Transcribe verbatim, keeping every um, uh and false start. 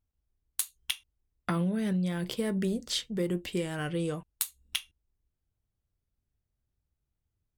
Angwen nyaka ki abic bedo pyera aryo.